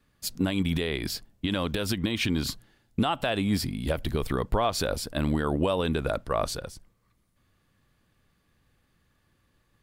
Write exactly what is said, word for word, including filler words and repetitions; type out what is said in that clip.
It's ninety days. You know, designation is not that easy. You have to go through a process, and we're well into that process.